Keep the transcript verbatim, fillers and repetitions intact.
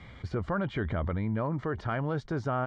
is a furniture company known for timeless design